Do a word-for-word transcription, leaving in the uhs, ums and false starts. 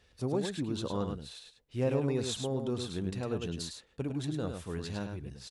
Zawoyski was honest. He had only a small dose of intelligence, but it was enough for his happiness.